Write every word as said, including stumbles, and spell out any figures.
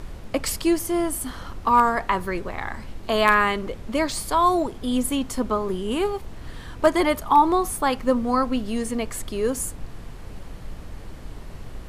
Excuses are everywhere, and they're so easy to believe, but then it's almost like the more we use an excuse,